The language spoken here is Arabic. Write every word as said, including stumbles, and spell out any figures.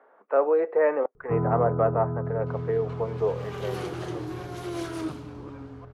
طب وايه تاني ممكن يتعمل بقى؟ احنا كده كافيه وفندق، ايه تاني؟